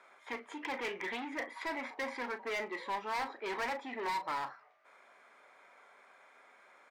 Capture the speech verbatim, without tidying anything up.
Cette cicadelle grise, seule espèce européenne de son genre, est relativement rare.